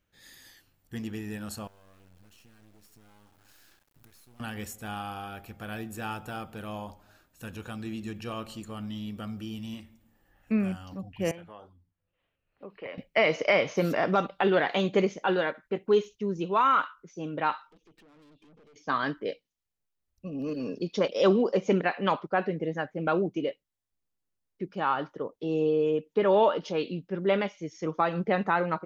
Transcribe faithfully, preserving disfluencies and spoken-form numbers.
Quindi vedete, non so, la scena di questa persona che sta, che è paralizzata, però sta giocando ai videogiochi con i bambini, Mm, eh, con ok. questa cosa. Ok, eh, se- eh, sembra- vabbè, allora, è interess- allora, per questi usi qua sembra effettivamente interessante. Mm, cioè, è u- e sembra, no, più che altro interessante, sembra utile più che altro. E, però, cioè, il problema è se, se lo fa impiantare una